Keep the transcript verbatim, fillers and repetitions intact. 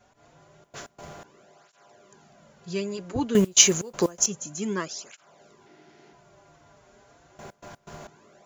Я не буду ничего платить, иди нахер.